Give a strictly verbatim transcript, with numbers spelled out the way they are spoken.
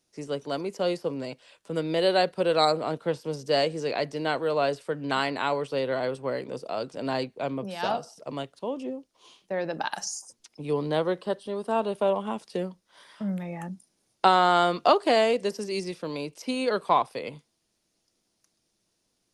He's like, "Let me tell you something. From the minute I put it on on Christmas Day," he's like, "I did not realize for nine hours later I was wearing those Uggs, and I I'm Yep. obsessed." I'm like, "Told you. They're the best. You'll never catch me without it if I don't have to." Oh my god. Um, okay, this is easy for me. Tea or coffee?